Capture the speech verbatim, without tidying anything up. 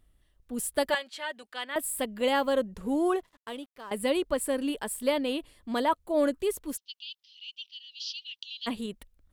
पुस्तकांच्या दुकानात सगळ्यावर धूळ आणि काजळी पसरली असल्याने मला कोणतीच पुस्तके खरेदी करावीशी वाटली नाहीत.